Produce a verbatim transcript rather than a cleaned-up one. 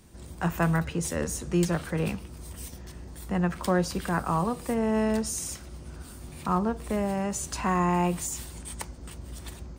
ephemera pieces. These are pretty. Then of course you got all of this, all of this, tags.